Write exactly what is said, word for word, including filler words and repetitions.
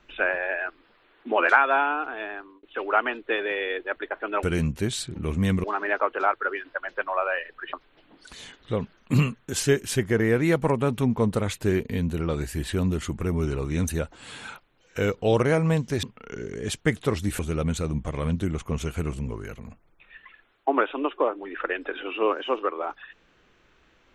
eh, moderada, eh, seguramente de, de aplicación de diferentes los miembros una medida cautelar, pero evidentemente no la de prisión. Claro. Se, se crearía, por lo tanto, un contraste entre la decisión del Supremo y de la Audiencia, eh, o realmente eh, espectros diferentes de la mesa de un Parlamento y los consejeros de un gobierno. Hombre, son dos cosas muy diferentes, eso, eso es verdad.